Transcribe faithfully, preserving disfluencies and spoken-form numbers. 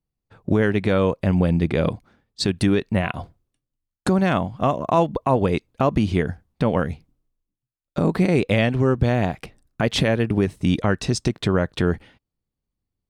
where to go and when to go. So do it now. Go now. I'll I'll I'll wait. I'll be here. Don't worry. Okay, and we're back. I chatted with the artistic director